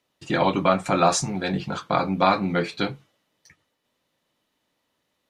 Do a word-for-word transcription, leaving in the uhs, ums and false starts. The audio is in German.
Die Autobahn verlassen, wenn ich nach Baden-Baden möchte?